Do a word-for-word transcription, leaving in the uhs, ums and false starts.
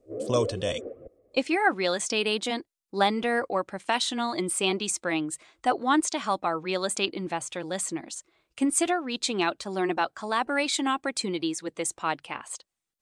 Flow today. If you're a real estate agent, lender, or professional in Sandy Springs that wants to help our real estate investor listeners, consider reaching out to learn about collaboration opportunities with this podcast.